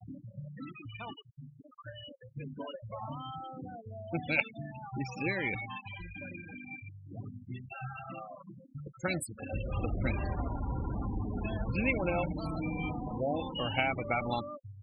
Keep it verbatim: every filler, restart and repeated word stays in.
You serious? The principle. The principle. Does anyone else want or have a Babylon